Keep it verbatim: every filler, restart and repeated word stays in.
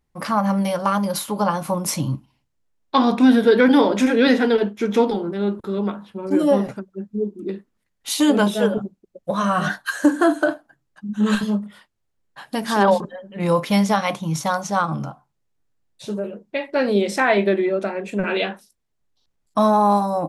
我看到他们那个拉那个苏格兰风情。哦，对对对，就是那种，就是有点像那个，就周董的那个歌嘛，什么远方对，传来的歌笛，是的，我不在乎。是的，哇，那看来我们是的是的，旅游偏向还挺相像的。是的呢。哎，那你下一个旅游打算去哪里啊？哦，